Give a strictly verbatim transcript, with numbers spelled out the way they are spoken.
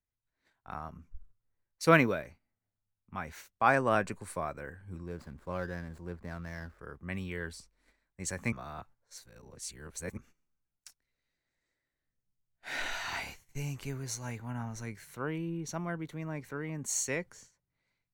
Um, so anyway, my f- biological father, who lives in Florida and has lived down there for many years, at least I think, uh, was here, I think it was like when I was like three, somewhere between like three and six.